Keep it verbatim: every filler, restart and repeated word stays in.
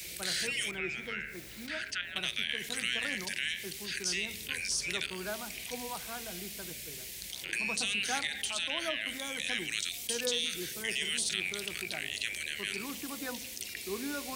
para hacer una visita inspectiva, para fiscalizar el terreno, el funcionamiento de los programas, cómo bajar las listas de espera. Vamos a citar a todas las autoridades de salud, C D N, directores de servicios, directores de hospitales, porque en el último tiempo, lo único que